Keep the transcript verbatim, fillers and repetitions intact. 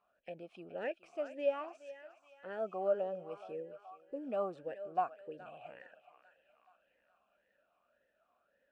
And if you like, says the ass, I'll go along with you. Who knows what luck we may have?